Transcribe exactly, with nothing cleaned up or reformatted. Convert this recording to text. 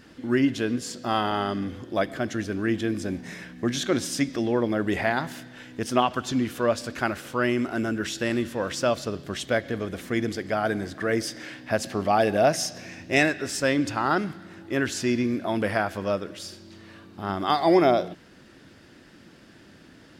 regions, um, like countries and regions, and we're just going to seek the Lord on their behalf. It's an opportunity for us to kind of frame an understanding for ourselves of the perspective of the freedoms that God in His grace has provided us, and at the same time, interceding on behalf of others. Um, I, I want to